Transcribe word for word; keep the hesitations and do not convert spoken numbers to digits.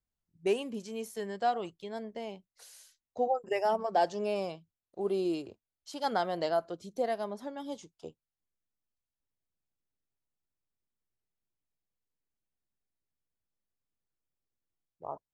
메인 비즈니스는 따로 있긴 한데 그건 내가 한번 나중에 우리 시간 나면 내가 또 디테일하게 한번 설명해 줄게.